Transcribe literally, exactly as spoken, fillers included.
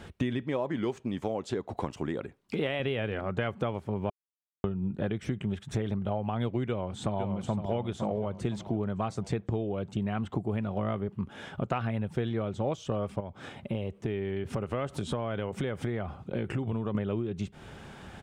det er lidt mere op i luften i forhold til at kunne kontrollere det. Ja, det er det, og der, der var for er det ikke cykling, vi skal tale om. Der var mange ryttere, som, som brokkede sig over, at tilskuerne var så tæt på, at de nærmest kunne gå hen og røre ved dem. Og der har N F L jo altså også sørget for, at øh, for det første, så er der jo flere og flere øh, klubber nu, der melder ud, at de